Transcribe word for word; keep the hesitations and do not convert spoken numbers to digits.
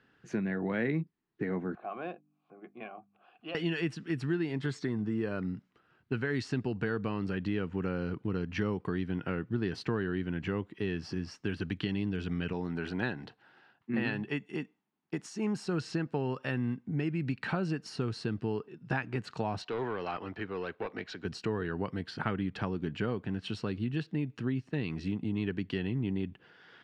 it's in their way, they overcome it. You know, yeah, you know, it's it's really interesting the um, the very simple bare bones idea of what a what a joke or even a, really a story or even a joke is is there's a beginning, there's a middle, and there's an end, mm-hmm. and it it it seems so simple, and maybe because it's so simple, that gets glossed over a lot when people are like, "What makes a good story?" or "What makes how do you tell a good joke?" And it's just like you just need three things. You you need a beginning, you need